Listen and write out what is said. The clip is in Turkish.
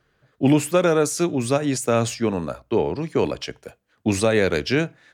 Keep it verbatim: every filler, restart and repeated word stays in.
Uluslararası Uzay İstasyonu'na doğru yola çıktı. Uzay aracı